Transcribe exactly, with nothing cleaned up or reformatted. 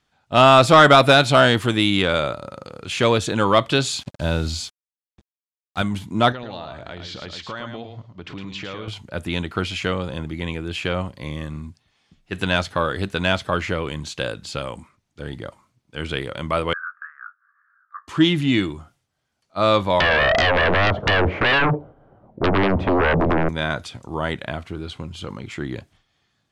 Uh, sorry about that. Sorry for the uh, show us interruptus, as I'm not going to lie. I, I, I scramble between shows at the end of Chris's show and the beginning of this show and hit the NASCAR hit the NASCAR show instead. So there you go. There's a, and by the way, a preview of our NASCAR show. We're going to uh, be doing that right after this one, so make sure you